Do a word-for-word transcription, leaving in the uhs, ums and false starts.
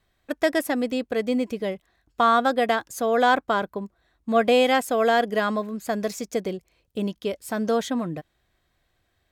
പ്രവർത്തകസമിതി പ്രതിനിധികൾ പാവഗഡ സോളാർ പാർക്കും മൊഢേര സോളാർ ഗ്രാമവും സന്ദർശിച്ചതിൽ എനിക്ക് സന്തോഷമുണ്ട്.